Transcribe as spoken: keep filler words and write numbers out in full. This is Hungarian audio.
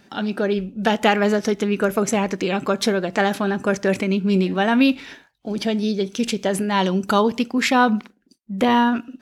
amikor így betervezed, hogy te mikor fogsz járatot írni, akkor csörög a telefon, akkor történik mindig valami, úgyhogy így egy kicsit ez nálunk kaotikusabb, de